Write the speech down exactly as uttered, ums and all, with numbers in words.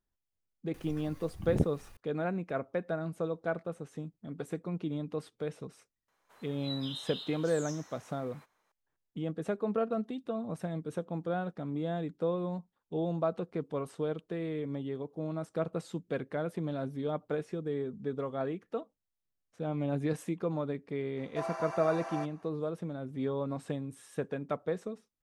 de quinientos pesos, que no era ni carpeta, eran solo cartas así. Empecé con quinientos pesos en septiembre del año pasado. Y empecé a comprar tantito, o sea, empecé a comprar, cambiar y todo. Hubo un vato que por suerte me llegó con unas cartas súper caras y me las dio a precio de, de drogadicto. O sea, me las dio así como de que esa carta vale quinientos baros y me las dio, no sé, en setenta pesos.